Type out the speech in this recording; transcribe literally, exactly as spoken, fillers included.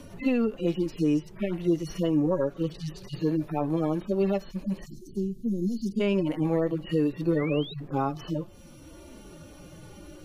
two agencies trying to do the same work, let's just assume have one, so we have some consistency in messaging, and, and we're able to, to do a really good job. So